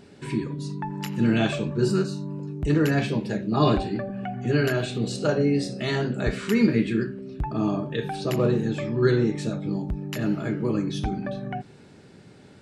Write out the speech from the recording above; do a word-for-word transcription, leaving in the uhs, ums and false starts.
fields: international business, international technology, international studies, and a free major uh, if somebody is really exceptional and a willing student.